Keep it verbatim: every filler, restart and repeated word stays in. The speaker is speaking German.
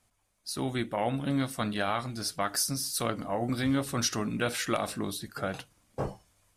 So wie Baumringe von Jahren des Wachsens zeugen Augenringe von Stunden der Schlaflosigkeit.